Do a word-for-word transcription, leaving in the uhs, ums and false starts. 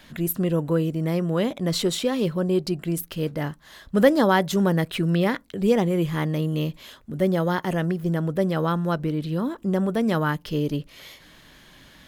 degrees mĩrongo ĩrĩ na ĩmwe, nacio cia heho nĩ degrees kenda. Mũthenya wa Juma na Kiumia rĩera nĩ rĩhanaine. Mũthenya wa Aramithi na mũthenya wa mwambĩrĩrio na mũthenya wa kerĩ